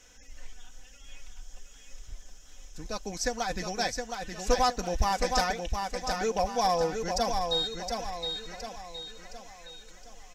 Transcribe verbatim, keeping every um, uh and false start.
Chúng ta cùng xem lại tình huống này. Xuất phát từ một pha cánh trái, đưa bóng vào phía trong.